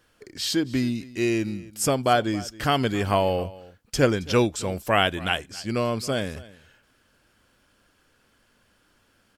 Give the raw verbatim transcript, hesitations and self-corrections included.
should be in somebody's comedy hall telling jokes on Friday nights. You know what I'm saying?